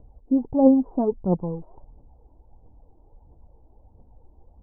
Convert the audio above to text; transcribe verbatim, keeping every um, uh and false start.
He's blowing soap bubbles.